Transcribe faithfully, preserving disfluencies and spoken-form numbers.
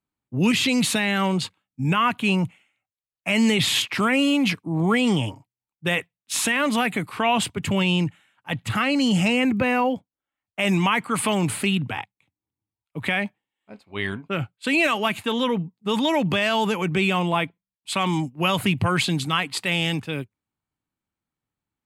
whooshing sounds, knocking, and this strange ringing that sounds like a cross between a tiny handbell and microphone feedback. Okay? That's weird. So, so, you know, like the little the little bell that would be on like some wealthy person's nightstand to